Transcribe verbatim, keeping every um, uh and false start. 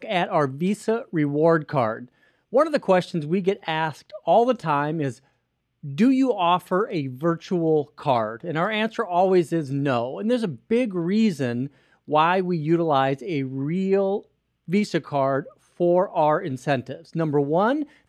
at our Visa reward card. One of the questions we get asked all the time is, do you offer a virtual card? And our answer always is no. And there's a big reason why we utilize a real Visa card for our incentives. Number one,